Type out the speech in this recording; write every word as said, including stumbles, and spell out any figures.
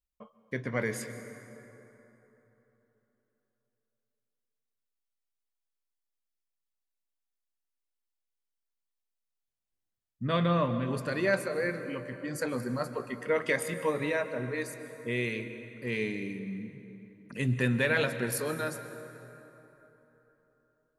¿Qué te parece? No, no, me gustaría saber lo que piensan los demás porque creo que así podría tal vez eh, eh, entender a las personas